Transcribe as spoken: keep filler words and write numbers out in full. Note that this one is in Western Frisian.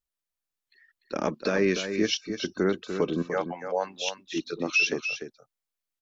De abdij is fierste te grut foar de njoggen muontsen dy't der noch sitte.